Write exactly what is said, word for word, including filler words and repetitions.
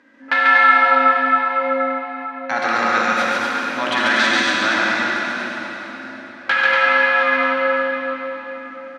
Add a little bit of modulation to that.